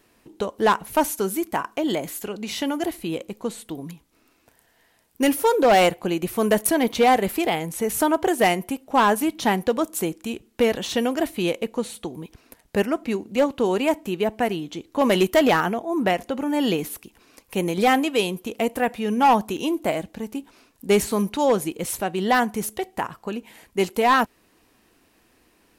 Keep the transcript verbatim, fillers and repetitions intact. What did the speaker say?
la fastosità e l'estro di scenografie e costumi. Nel fondo Ercoli di Fondazione C R Firenze sono presenti quasi cento bozzetti per scenografie e costumi, per lo più di autori attivi a Parigi, come l'italiano Umberto Brunelleschi, che negli anni venti è tra i più noti interpreti dei sontuosi e sfavillanti spettacoli del teatro